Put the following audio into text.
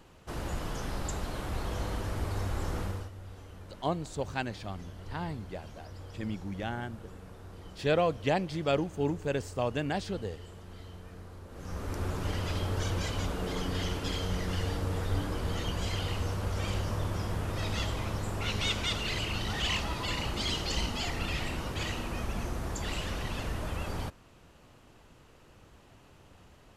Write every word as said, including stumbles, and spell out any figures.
آن سخنشان تنگ گردد که میگویند چرا گنجی بر او فرو فرستاده نشده؟